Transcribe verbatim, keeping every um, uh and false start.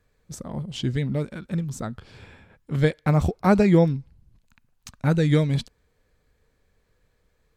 או שבעים, לא, אין לי מושג. ואנחנו עד היום, עד היום יש